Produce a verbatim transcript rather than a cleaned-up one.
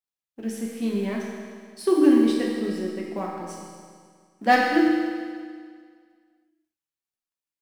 râse Phineas, sugând niște frunze de coacăze. Dar cred